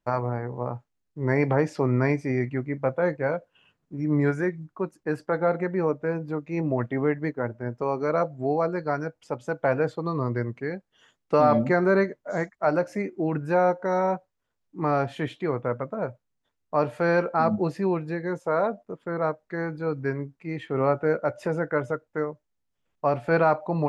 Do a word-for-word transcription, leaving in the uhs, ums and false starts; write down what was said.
हाँ भाई वाह। नहीं भाई, सुनना ही चाहिए, क्योंकि पता है क्या, ये म्यूजिक कुछ इस प्रकार के भी होते हैं जो कि मोटिवेट भी करते हैं। तो अगर आप वो वाले गाने सबसे पहले सुनो ना दिन के, तो हम्म। आपके अंदर एक एक अलग सी ऊर्जा का म, सृष्टि होता है, पता है। और फिर आप हम्म। उसी ऊर्जा के साथ फिर आपके जो दिन की शुरुआत है अच्छे से कर सकते हो। और फिर आपको